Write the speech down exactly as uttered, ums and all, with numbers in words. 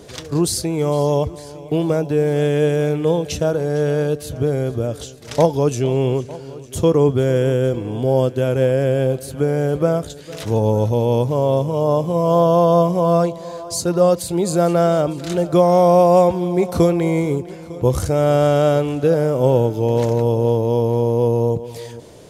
روسیا اومده نوکرت ببخش، آقا جون تو رو به مادرت ببخش. وای صدات میزنم نگام میکنی با خنده آقا.